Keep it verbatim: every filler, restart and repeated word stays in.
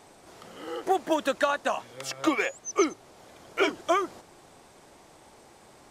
Puputa kata. Skubbe.